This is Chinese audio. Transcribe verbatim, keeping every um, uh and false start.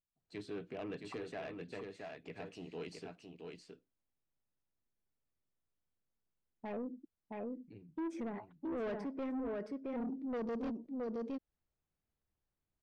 就是不要冷却下来，冷却下来给它煮多一次，煮多一次。好，好，嗯，听起来我这边我这边我的电我的电。